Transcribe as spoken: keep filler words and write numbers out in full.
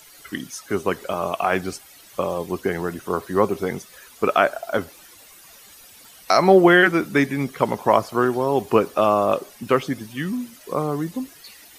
tweets because like uh, I just uh, was getting ready for a few other things, but I I've, I'm aware that they didn't come across very well. But uh, Darcy, did you uh, read them?